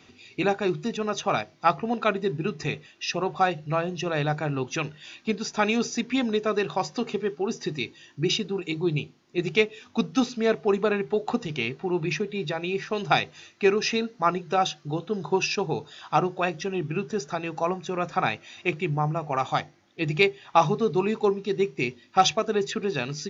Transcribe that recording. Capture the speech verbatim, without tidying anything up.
এলাকায় উত্তেজনা ছড়ায়, আক্রমণকারীদের বিরুদ্ধে সরব হয় নয়নজোড়া এলাকার লোকজন, কিন্তু স্থানীয় সিপিএম নেতাদের হস্তক্ষেপে পরিস্থিতি বেশি দূর এগোয়নি। এদিকে কুদ্দুস মিয়ার পরিবারের পক্ষ থেকে পুরো বিষয়টি জানিয়ে সন্ধ্যায় কেরোশিল, মানিক দাস, গৌতম ঘোষ সহ আরো কয়েকজনের বিরুদ্ধে স্থানীয় কলমচৌড়া থানায় একটি মামলা করা হয়। এদিকে আহত দলীয় কর্মীকে দেখতে হাসপাতালে ছুটে যান